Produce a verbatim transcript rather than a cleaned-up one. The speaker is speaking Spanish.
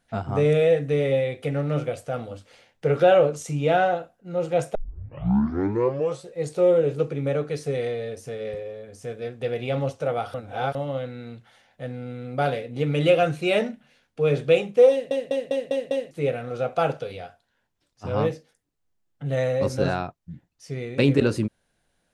Ajá. de, de que no nos gastamos. Pero claro, si ya nos gastamos, esto es lo primero que se, se- se de- deberíamos trabajar, ¿no? En, en, vale, me llegan cien, pues veinte cierran, los aparto ya, Ajá. ¿sabes? O Le- nos- sea, sí, veinte dime. los invierto.